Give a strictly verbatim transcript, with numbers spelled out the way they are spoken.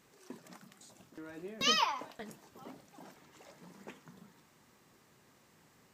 Right here. Yeah.